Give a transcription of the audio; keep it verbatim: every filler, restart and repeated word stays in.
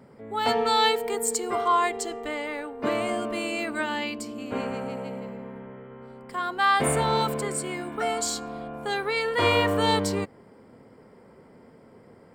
When life gets too hard to bear, we'll be right here. Come as oft as you wish, the relief that you